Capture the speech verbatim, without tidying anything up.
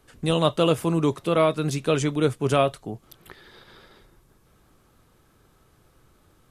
měl na telefonu doktora a ten říkal, že bude v pořádku.